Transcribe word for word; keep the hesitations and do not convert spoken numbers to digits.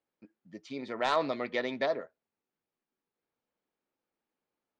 the teams around them are getting better.